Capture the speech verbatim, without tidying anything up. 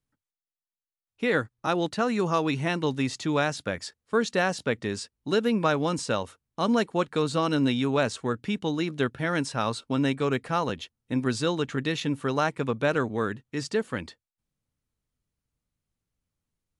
Here, I will tell you how we handle these two aspects. First aspect is living by oneself. Unlike what goes on in the U S where people leave their parents' house when they go to college, in Brazil the tradition, for lack of a better word, is different.